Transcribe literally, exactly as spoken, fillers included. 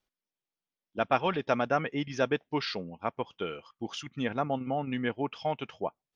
La parole est à Madame Elisabeth Pochon, rapporteure, pour soutenir l'amendement numéro trente-trois.